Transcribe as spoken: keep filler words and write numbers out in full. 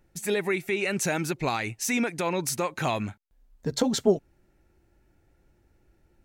Delivery fee and terms apply. See mcdonalds dot com. The TalkSport